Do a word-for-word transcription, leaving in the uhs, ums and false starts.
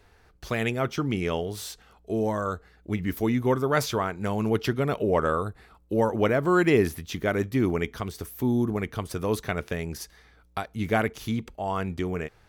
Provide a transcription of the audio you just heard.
planning out your meals, or when, before you go to the restaurant, knowing what you're going to order, or whatever it is that you got to do when it comes to food, when it comes to those kind of things, uh, you got to keep on doing it.